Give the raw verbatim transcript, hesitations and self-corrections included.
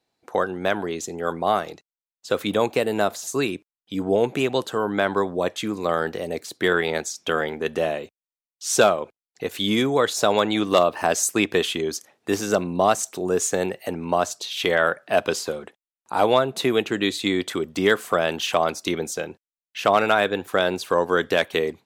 important memories in your mind. So if you don't get enough sleep, you won't be able to remember what you learned and experienced during the day. So, if you or someone you love has sleep issues, this is a must listen and must share episode. I want to introduce you to a dear friend, Sean Stevenson. Sean and I have been friends for over a decade.